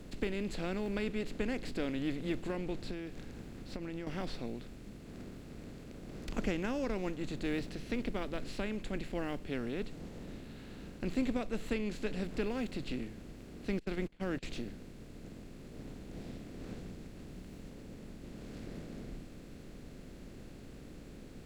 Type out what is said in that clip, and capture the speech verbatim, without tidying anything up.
It's been internal, maybe it's been external. You've, you've grumbled to someone in your household. Okay, now what I want you to do is to think about that same twenty-four hour period and think about the things that have delighted you, things that have encouraged you.